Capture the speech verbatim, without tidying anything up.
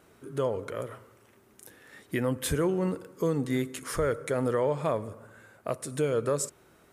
dagar. Genom tron undgick skökan Rahav att dödas